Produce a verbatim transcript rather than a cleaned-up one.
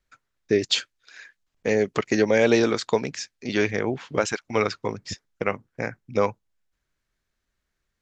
de hecho, eh, porque yo me había leído los cómics y yo dije, uff, va a ser como los cómics, pero eh, no.